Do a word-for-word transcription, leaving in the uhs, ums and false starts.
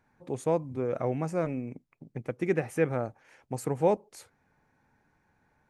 قصاد، او مثلا انت بتيجي تحسبها مصروفات